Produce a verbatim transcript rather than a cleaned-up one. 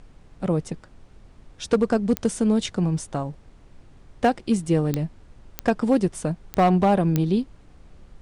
ротик, чтобы как будто сыночком им стал. Так и сделали. Как водится, по амбарам мели,